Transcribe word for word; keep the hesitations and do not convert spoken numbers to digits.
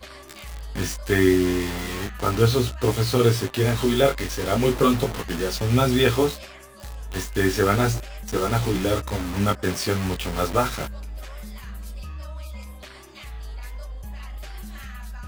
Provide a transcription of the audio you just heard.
este, cuando esos profesores se quieran jubilar, que será muy pronto porque ya son más viejos, este, se van a, se van a jubilar con una pensión mucho más baja.